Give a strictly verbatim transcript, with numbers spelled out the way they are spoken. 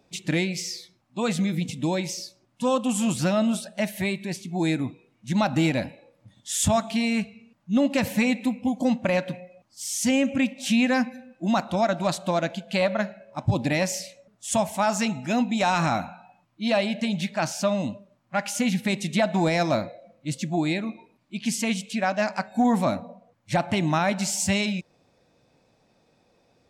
vinte e três, dois mil e vinte e dois, todos os anos é feito este bueiro de madeira. Só que nunca é feito por completo. Sempre tira uma tora, duas toras que quebra, apodrece, só fazem gambiarra. E aí tem indicação para que seja feito de aduela este bueiro e que seja tirada a curva. Já tem mais de seis